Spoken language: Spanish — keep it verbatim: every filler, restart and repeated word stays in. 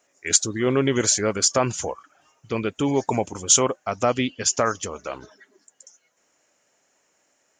Estudió en la Universidad de Stanford, donde tuvo como profesor a David Starr Jordan.